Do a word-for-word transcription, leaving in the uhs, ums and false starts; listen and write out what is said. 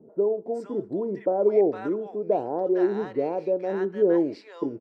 São contribuem para o aumento da área irrigada na região,